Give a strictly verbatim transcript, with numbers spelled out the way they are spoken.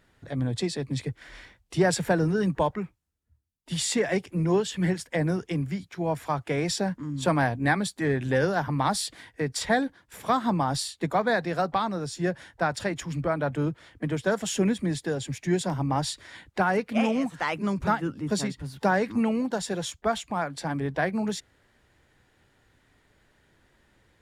af minoritetsetniske, de er altså faldet ned i en boble. De ser ikke noget som helst andet end videoer fra Gaza, mm. som er nærmest øh, lavet af Hamas. Øh, tal fra Hamas. Det kan godt være, at det er Red Barnet, der siger, at der er tre tusind børn, der er døde. Men det er jo stadig fra Sundhedsministeriet, som styrer sig af Hamas. Der er ikke ja, nogen... Altså, der er ikke nogen pålidelige... præcis. Der er ikke nogen, der sætter spørgsmålstegn ved det. Der er ikke nogen, der